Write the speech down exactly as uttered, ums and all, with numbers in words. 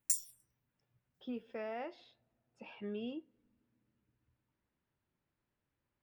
كيفاش تحمي